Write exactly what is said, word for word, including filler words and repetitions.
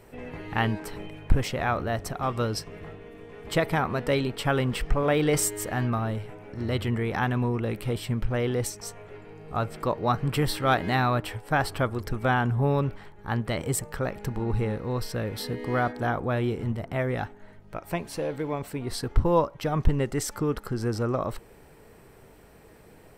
and push it out there to others. Check out my daily challenge playlists and my legendary animal location playlists. I've got one just right now, a tra fast travel to Van Horn, and there is a collectible here also, so grab that while you're in the area. But thanks to everyone for your support. Jump in the Discord because there's a lot of